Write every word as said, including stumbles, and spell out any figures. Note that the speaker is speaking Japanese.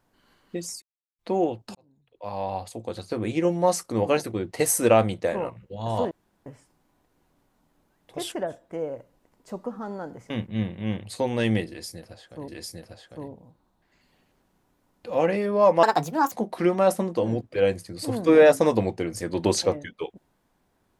ですと、たうん。ああ、そっか、じゃ、例えばイーロン・マスクの分かりやすいとこでテスラみたいなのそう、そうは、です。テスラっ確かて直販なんですよ。に。うんうんうん。そんなイメージですね、確かにそうですね、確かに。そあれは、まあ、なんか自分はあそこ車屋さんだとはう。うん。思ってないんですけど、ソフトウェアうんうん。屋さんだと思ってるんですけど、どっちかっていうえと。